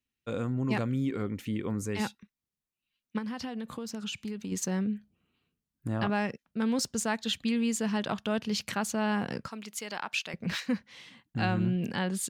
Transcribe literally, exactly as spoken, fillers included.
äh, Monogamie ja. irgendwie um sich. Ja. Man hat halt eine größere Spielwiese. Ja. Aber man muss besagte Spielwiese halt auch deutlich krasser, komplizierter abstecken, mhm. ähm, als